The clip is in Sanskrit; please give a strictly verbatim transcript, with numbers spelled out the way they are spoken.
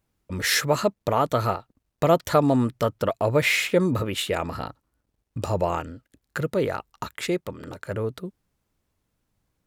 श्वः प्रातः प्रथमं तत्र अवश्यं भविष्यामः। भवान् कृपया आक्षेपं न करोतु।